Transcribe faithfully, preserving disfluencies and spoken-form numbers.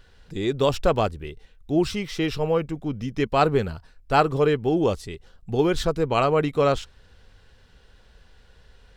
তে দশটা বাজবে, কৌশিক সে সময়টুকু দিতে পারবে না, তার ঘরে বউ আছে, বউয়ের সাথে বাড়াবাড়ি করা